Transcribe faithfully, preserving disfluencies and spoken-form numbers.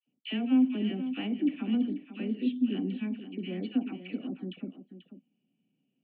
Er war von der zweiten Kammer des Preußischen Landtags gewählter Abgeordneter.